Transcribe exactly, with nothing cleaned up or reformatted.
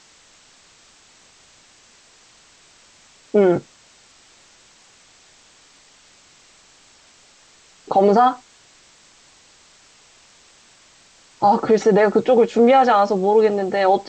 응. 검사? 아, 글쎄, 내가 그쪽을 준비하지 않아서 모르겠는데, 어,